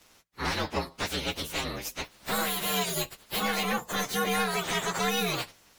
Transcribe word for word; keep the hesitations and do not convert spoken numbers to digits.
Manu pomppasi heti sängystä. Voi veljet, en ole nukkunut juuri ollenkaan koko yön.